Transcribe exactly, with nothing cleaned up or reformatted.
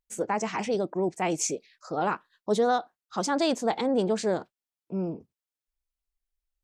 此大家还是一个 group 在一起和了。我觉得好像这一次的 ending 就是，嗯，